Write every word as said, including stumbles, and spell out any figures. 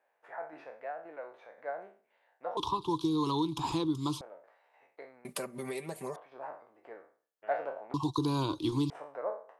في حد يشجعني؟ لو تشجعني ناخد خطوه كده. ولو انت حابب مثلا انت بما انك ما رحتش دهب قبل كده اخدك ونروح كده يومين صد رد